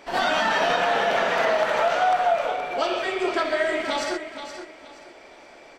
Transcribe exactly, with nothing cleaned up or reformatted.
One thing to compare in custom, custom, custom.